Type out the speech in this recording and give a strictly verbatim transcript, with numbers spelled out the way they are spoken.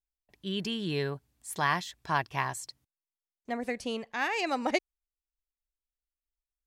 edu slash podcast. Number thirteen, I am a mic.